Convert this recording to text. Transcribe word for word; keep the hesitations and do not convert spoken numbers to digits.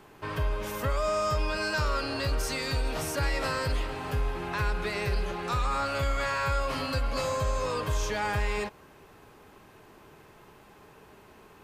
From London to Taiwan, I've been all around the globe trying